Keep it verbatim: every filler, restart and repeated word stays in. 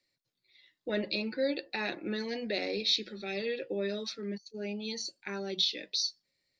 When anchored at Milne Bay, she provided oil for miscellaneous Allied ships.